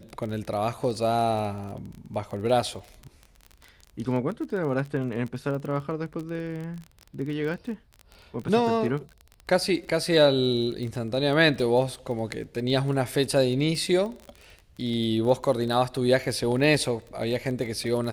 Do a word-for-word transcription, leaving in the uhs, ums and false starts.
con el trabajo ya bajo el brazo. ¿Y como cuánto te demoraste en empezar a trabajar después de, de que llegaste? ¿O empezaste no, al tiro? Casi, casi al instantáneamente. Vos como que tenías una fecha de inicio y vos coordinabas tu viaje según eso. Había gente que se iba una